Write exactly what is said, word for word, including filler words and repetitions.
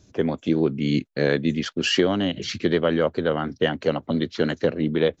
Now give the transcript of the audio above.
che motivo di, eh, di discussione, e si chiudeva gli occhi davanti anche a una condizione terribile